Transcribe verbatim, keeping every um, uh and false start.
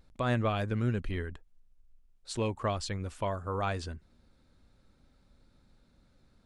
By and by the moon appeared, slow crossing the far horizon.